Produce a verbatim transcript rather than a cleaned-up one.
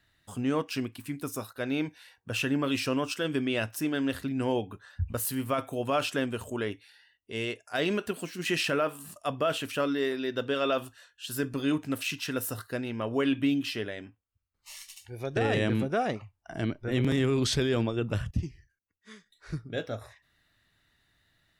תוכניות שמקיפים את השחקנים בשנים הראשונות שלהם ומייעצים להם איך לנהוג בסביבה הקרובה שלהם וכולי. האם אתם חושבים שיש שלב הבא שאפשר לדבר עליו, שזה בריאות נפשית של השחקנים, ה-well-being שלהם? בוודאי, בוודאי. אם יורשה לי אומר את דעתי. בטח.